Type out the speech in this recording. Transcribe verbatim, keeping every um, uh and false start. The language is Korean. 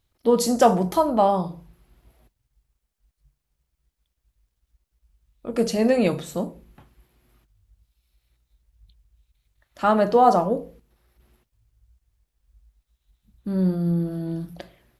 너 진짜 못한다. 왜 이렇게 재능이 없어? 다음에 또 하자고? 음,